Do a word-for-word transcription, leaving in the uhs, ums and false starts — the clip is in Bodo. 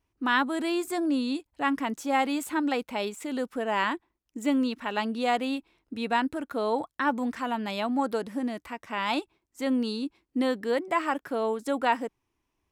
माबोरै जोंनि रांखान्थियारि सामलायथाय सोलोफोरा जोंनि फालांगियारि बिबानफोरखौ आबुं खालामनायाव मदद होनो थाखाय जोंनि नोगोद दाहारखौ जौगाहो